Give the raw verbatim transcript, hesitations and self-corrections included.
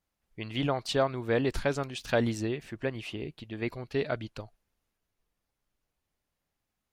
Une ville entière nouvelle et très industrialisée fut planifiée, qui devait compter habitants.